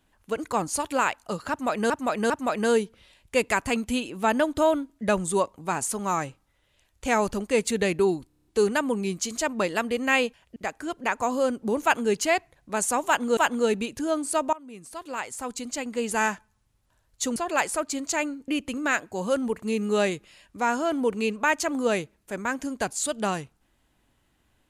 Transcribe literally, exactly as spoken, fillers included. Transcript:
vẫn còn sót lại ở khắp mọi nơi, khắp mọi nơi, khắp mọi nơi, kể cả thành thị và nông thôn, đồng ruộng và sông ngòi. Theo thống kê chưa đầy đủ, từ năm một nghìn chín trăm bảy mươi lăm đến nay, đã cướp đã có hơn bốn vạn người chết và sáu vạn người, vạn người bị thương do bom mìn sót lại sau chiến tranh gây ra. Chúng sót lại sau chiến tranh đi tính mạng của hơn một nghìn người và hơn một nghìn ba trăm người phải mang thương tật suốt đời.